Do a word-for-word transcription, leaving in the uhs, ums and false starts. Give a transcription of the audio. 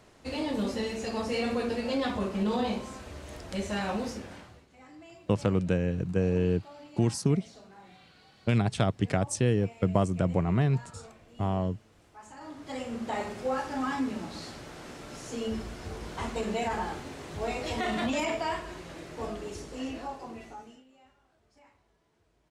Puertorriqueños no se, se consideran puertorriqueñas porque no es esa música. Tot felul de, de cursuri în acea aplicație, e pe bază de abonament. Uh, Pasaron treinta y cuatro años sin atender a nadie. Fue con mi nieta, con mis hijos, con mi familia.